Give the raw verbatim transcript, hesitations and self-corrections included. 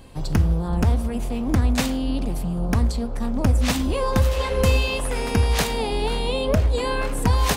You are everything I need. If you want to come with me, you look amazing. You're so